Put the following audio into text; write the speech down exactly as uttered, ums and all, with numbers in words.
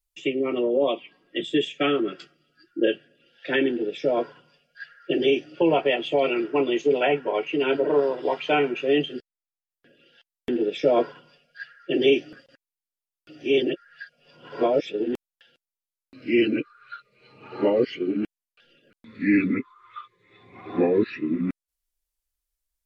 One of the lot, it's this farmer that came into the shop and he pulled up outside on one of these little ag bikes, you know, like sewing machines, and into the shop and he, in it, close, in it, close, in it, close,